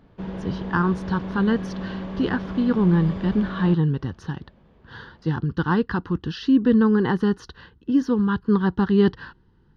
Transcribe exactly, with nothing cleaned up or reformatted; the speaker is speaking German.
sich ernsthaft verletzt. Die Erfrierungen werden heilen mit der Zeit. Sie haben drei kaputte Skibindungen ersetzt, Isomatten repariert